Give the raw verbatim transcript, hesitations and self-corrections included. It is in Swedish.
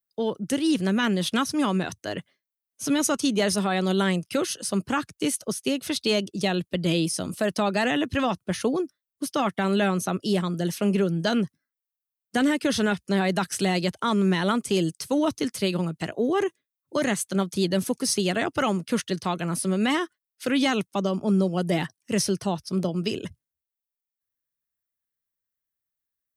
och drivna människorna som jag möter. Som jag sa tidigare så har jag en onlinekurs som praktiskt och steg för steg hjälper dig som företagare eller privatperson att starta en lönsam e-handel från grunden. Den här kursen öppnar jag i dagsläget anmälan till två till tre gånger per år och resten av tiden fokuserar jag på de kursdeltagarna som är med för att hjälpa dem att nå det resultat som de vill.